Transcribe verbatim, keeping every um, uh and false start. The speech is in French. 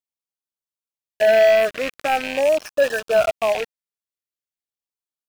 Euh, récemment, ça, je regarde. Enfin, oui.